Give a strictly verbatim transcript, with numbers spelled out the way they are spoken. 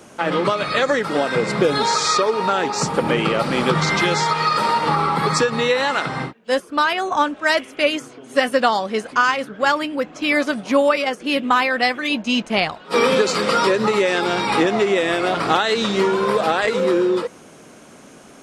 I love it. Everyone has been so nice to me. I mean, it's just, it's Indiana. The smile on Fred's face says it all. His eyes welling with tears of joy as he admired every detail. Just Indiana, Indiana, I U, I U.